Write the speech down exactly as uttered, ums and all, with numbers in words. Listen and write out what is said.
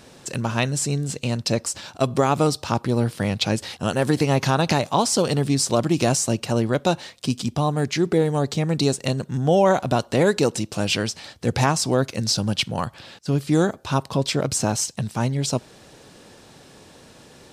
and behind-the-scenes antics of Bravo's popular franchise. And on Everything Iconic, I also interview celebrity guests like Kelly Ripa, Keke Palmer, Drew Barrymore, Cameron Diaz, and more about their guilty pleasures, their past work, and so much more. So if you're pop culture obsessed and find yourself